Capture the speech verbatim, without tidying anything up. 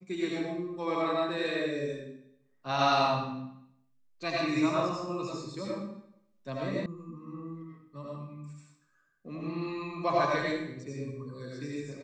que llegó un gobernante a tranquilizar más o menos la situación. También un, un, un oaxaqueño, sí, sí,